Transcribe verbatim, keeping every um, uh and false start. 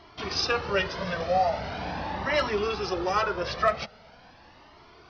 separates from their wall. It really loses a lot of the structure.